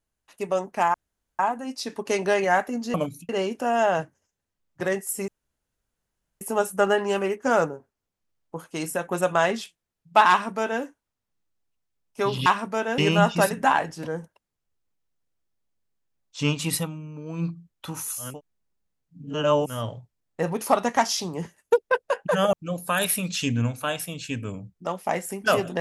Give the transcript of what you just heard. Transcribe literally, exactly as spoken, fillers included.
arquibancada e, tipo, quem ganhar tem Não, direito à grandíssima cidadania americana. Porque isso é a coisa mais bárbara que eu bárbara e na gente, isso, atualidade, né? gente, isso é muito foda. Não, não. É muito fora da caixinha. Não, não faz sentido, não faz sentido. Não faz Não, sentido, né?